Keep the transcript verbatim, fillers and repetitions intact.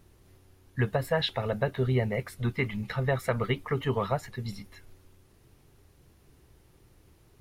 Le passage par la batterie annexe dotée d'une traverse à briques clôturera cette visite.